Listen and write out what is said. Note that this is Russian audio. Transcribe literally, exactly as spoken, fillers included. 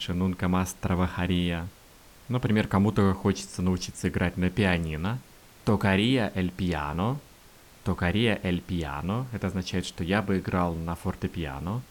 Nunca más trabajaría. Например, кому-то хочется научиться играть на пианино. Tocaría el piano. Tocaría el piano. Это означает, что я бы играл на фортепиано.